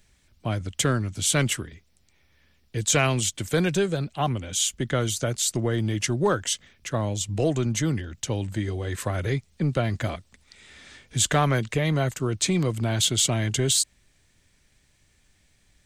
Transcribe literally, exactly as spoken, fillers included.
by the turn of the century. It sounds definitive and ominous because that's the way nature works, Charles Bolden Junior told V O A Friday in Bangkok. His comment came after a team of NASA scientists